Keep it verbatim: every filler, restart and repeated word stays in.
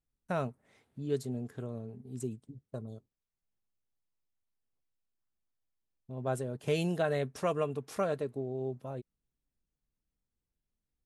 항상 이어지는 그런 이제 있- 있잖아요. 어, 맞아요. 개인 간의 프로블럼도 풀어야 되고, 막,